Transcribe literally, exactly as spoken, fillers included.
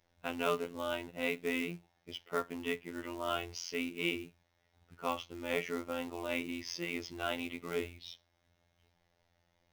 I know that line A B is perpendicular to line C E because the measure of angle A E C is ninety degrees.